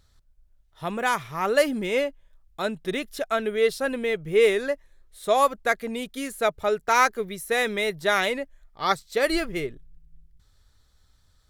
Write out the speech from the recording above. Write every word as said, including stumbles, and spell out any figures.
हमरा हालहिमे अंतरिक्ष अन्वेषणमे भेल सभ तकनीकी सफलताक विषयमे जानि आश्चर्य भेल।